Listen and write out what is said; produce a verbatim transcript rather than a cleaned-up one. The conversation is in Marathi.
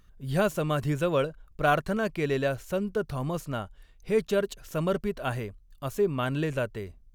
ह्या समाधीजवळ प्रार्थना केलेल्या संत थॉमसना हे चर्च समर्पित आहे असे मानले जाते.